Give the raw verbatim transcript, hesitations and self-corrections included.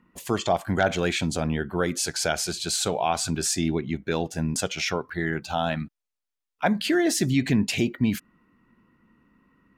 First off, congratulations on your great success. It's just so awesome to see what you've built in such a short period of time. I'm curious if you can take me